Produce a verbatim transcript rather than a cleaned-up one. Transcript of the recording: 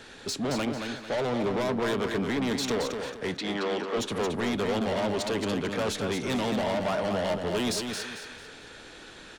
This morning, following the robbery of a convenience store, eighteen-year-old Christopher Reed of Omaha was taken into custody in Omaha by Omaha police.